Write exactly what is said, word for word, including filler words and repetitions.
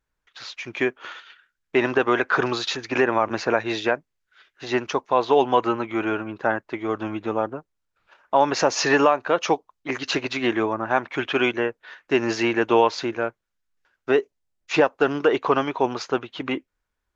Çünkü benim de böyle kırmızı çizgilerim var, mesela hijyen. Hijyenin çok fazla olmadığını görüyorum internette gördüğüm videolarda. Ama mesela Sri Lanka çok ilgi çekici geliyor bana. Hem kültürüyle, deniziyle, doğasıyla ve fiyatlarının da ekonomik olması tabii ki bir